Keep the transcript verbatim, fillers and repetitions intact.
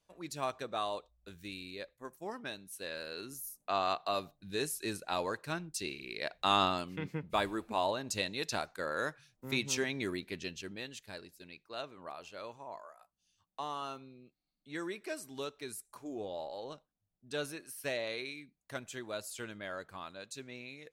we talk about the performances uh, of This Is Our Cunty um, by RuPaul and Tanya Tucker, mm-hmm. featuring Eureka Ginger Minj, Kylie Sonique Love, and Raja O'Hara. Um, Eureka's look is cool. Does it say country western Americana to me?